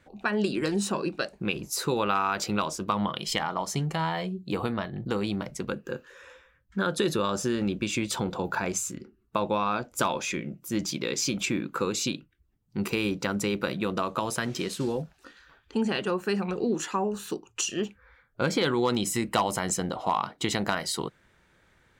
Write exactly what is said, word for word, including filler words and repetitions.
班里人手一本。没错啦，请老师帮忙一下，老师应该也会蛮乐意买这本的。那最主要是你必须从头开始，包括找寻自己的兴趣与科系，你可以将这一本用到高三结束哦。听起来就非常的物超所值。而且如果你是高三生的话，就像刚才说，